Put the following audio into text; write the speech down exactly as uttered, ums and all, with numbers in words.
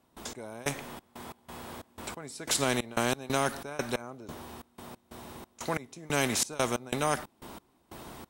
guy, twenty-six ninety-nine. They knocked that down to twenty-two ninety-seven. They knocked